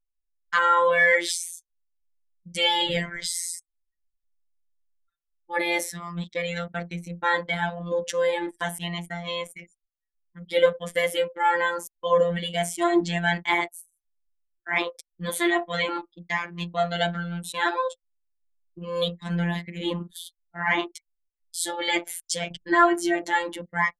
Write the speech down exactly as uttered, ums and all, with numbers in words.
hours, days. Por eso, mis queridos participantes, hago mucho énfasis en esas S, porque los possessive pronouns por obligación llevan S, right? No se la podemos quitar ni cuando la pronunciamos, ni cuando la escribimos, right? So let's check. Now it's your time to practice.